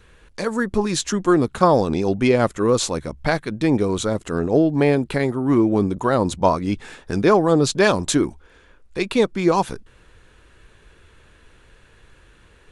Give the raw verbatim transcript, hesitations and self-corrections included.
Every police trooper in the colony will be after us like a pack of dingoes after an old man kangaroo when the ground's boggy, and they'll run us down, too. They can't be off it.